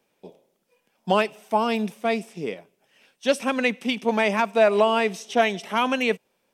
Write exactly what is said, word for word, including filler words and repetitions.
might find faith here. Just how many people may have their lives changed? How many of